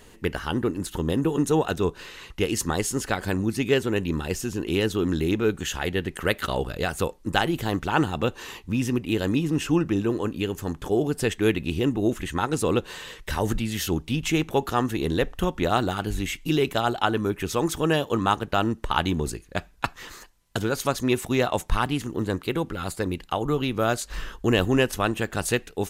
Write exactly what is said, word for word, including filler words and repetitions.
mit der Hand und Instrumente und so. Also der ist meistens gar kein Musiker, sondern die meisten sind eher so im Leben gescheiterte Crackraucher. Ja, so. Und da die keinen Plan haben, wie sie mit ihrer miesen Schulbildung und ihrem vom Droge zerstörte Gehirn beruflich machen sollen, kaufen die sich so D J-Programm für ihren Laptop, ja, laden sich illegal alle möglichen Songs runter und machen dann Partymusik. Also das, was mir früher auf Partys mit unserem Ghetto-Blaster mit Auto-Reverse und einer hundertzwanziger Kassette auf